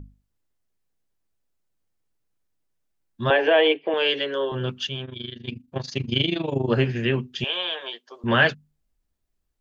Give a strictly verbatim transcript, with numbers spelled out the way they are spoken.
Mas aí com ele no, no time, ele conseguiu reviver o time e tudo mais.